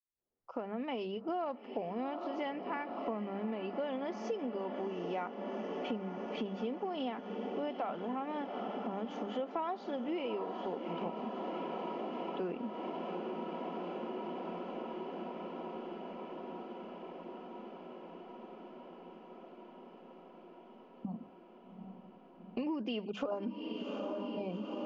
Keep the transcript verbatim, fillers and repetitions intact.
可能每一个朋友之间，他可能每一个人的性格不一样，品品行不一样，就会导致他们可能处事方式略有所不同。对。嗯，目的不纯。嗯。